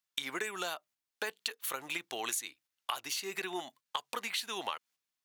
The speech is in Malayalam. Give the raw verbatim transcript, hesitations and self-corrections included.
ഇവിടെയുള്ള പെറ്റ് ഫ്രണ്ട്ലി പോളിസി അതിശയകരവും അപ്രതീക്ഷിതവുമാണ്.